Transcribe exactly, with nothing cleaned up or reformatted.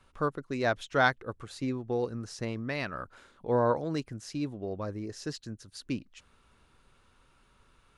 perfectly abstract or perceivable in the same manner, or are only conceivable by the assistance of speech.